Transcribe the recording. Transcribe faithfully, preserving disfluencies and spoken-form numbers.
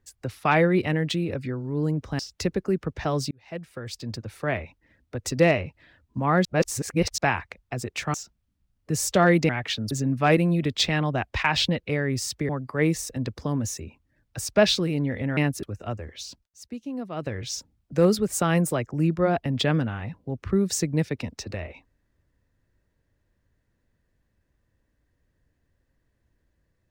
The fiery energy of your ruling planet typically propels you headfirst into the fray, but today, Mars gets back as it tries. This starry interactions is inviting you to channel that passionate Aries spirit, more grace and diplomacy, especially in your interactions with others. Speaking of others, those with signs like Libra and Gemini will prove significant today.